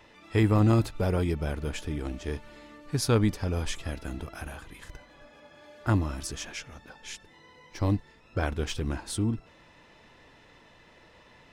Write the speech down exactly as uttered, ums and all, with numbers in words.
حیوانات برای برداشت یونجه حسابی تلاش کردند و عرق ریختند، اما ارزشش را داشت، چون برداشت محصول